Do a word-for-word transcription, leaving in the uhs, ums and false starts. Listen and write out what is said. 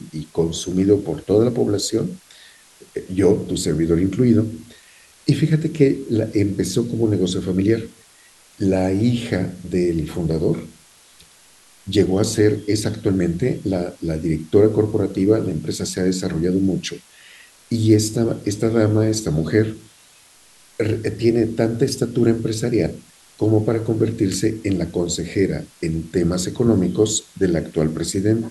y consumido por toda la población, yo, tu servidor incluido. Y fíjate que la, empezó como un negocio familiar. La hija del fundador llegó a ser, es actualmente la, la directora corporativa. La empresa se ha desarrollado mucho. Y esta, esta dama, esta mujer, tiene tanta estatura empresarial como para convertirse en la consejera en temas económicos del actual presidente.